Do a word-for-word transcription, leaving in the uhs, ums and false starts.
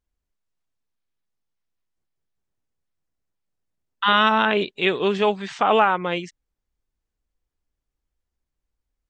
Ai, eu, eu já ouvi falar, mas